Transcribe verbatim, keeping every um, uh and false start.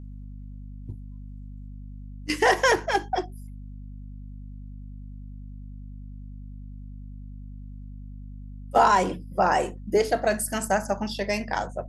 Vai, vai. Deixa para descansar só quando chegar em casa.